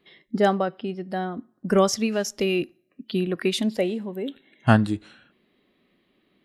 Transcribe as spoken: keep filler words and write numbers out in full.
ਜਾਂ ਬਾਕੀ ਜਿੱਦਾਂ ਗਰੋਸਰੀ ਵਾਸਤੇ ਕੀ ਲੋਕੇਸ਼ਨ ਸਹੀ ਹੋਵੇ। ਹਾਂਜੀ